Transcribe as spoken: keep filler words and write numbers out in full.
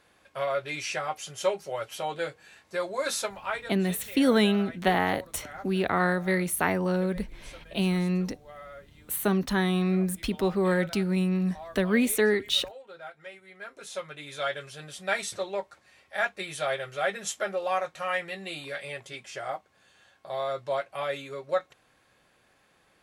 uh, these shops and so forth. So there, there were some items. And this feeling that we are very siloed, and sometimes people who are doing the research that may remember some of these items, and it's nice to look at these items. I didn't spend a lot of time in the uh, antique shop, uh, but I uh, what